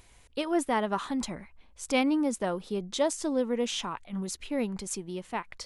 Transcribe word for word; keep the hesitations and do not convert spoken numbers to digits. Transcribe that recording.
It was that of a hunter, standing as though he had just delivered a shot and was peering to see the effect.